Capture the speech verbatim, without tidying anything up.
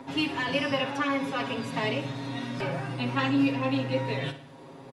Keep a little bit of time so I can study. And how do you how do you get there?